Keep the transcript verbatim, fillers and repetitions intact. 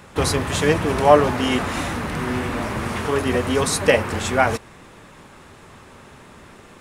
Semplicemente un ruolo di, come dire, di ostetici, vale?